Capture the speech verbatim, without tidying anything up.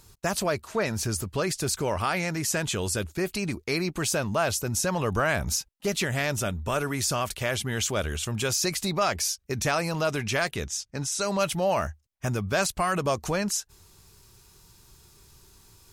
That's why Quince is the place to score high-end essentials at fifty to eighty percent less than similar brands. Get your hands on buttery soft cashmere sweaters from just sixty bucks, Italian leather jackets, and so much more. And the best part about Quince?